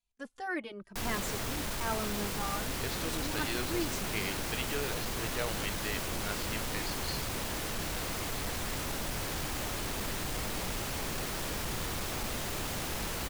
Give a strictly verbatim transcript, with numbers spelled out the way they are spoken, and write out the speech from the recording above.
The third incapacity, Alan went on. Estos estallidos hacen que el brillo de la estrella aumente unas cien veces.